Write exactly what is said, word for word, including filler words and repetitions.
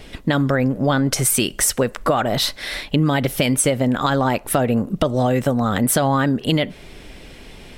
numbering one to six. We've got it. In my defence, Evan, I like voting below the line. So I'm in it